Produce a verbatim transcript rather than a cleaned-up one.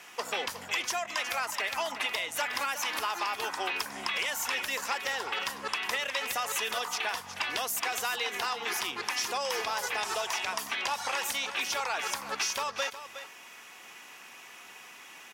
И черной краской он тебе закрасит лобовуху. Если ты хотел первенца сыночка, но сказали на УЗИ, что у вас там дочка, попроси еще раз, чтобы...